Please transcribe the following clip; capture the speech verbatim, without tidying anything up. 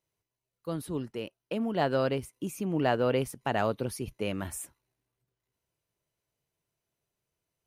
Consulte emuladores y simuladores para otros sistemas.